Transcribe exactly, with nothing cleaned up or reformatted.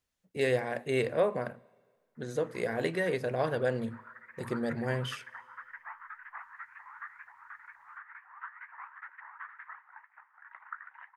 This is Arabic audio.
يع... إيه اه مع... بالظبط يعالجها يطلعوها تبني، لكن ما يرموهاش.